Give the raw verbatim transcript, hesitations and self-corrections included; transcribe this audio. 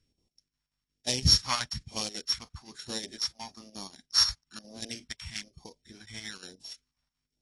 Ace fighter pilots were portrayed as modern knights, and many became popular heroes.